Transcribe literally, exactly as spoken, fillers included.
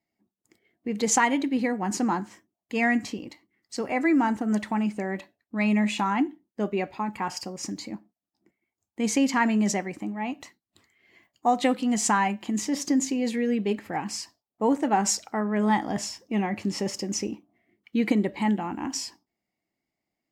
We've decided to be here once a month, guaranteed. So every month on the twenty-third, rain or shine, there'll be a podcast to listen to. They say timing is everything, right? All joking aside, consistency is really big for us. Both of us are relentless in our consistency. You can depend on us.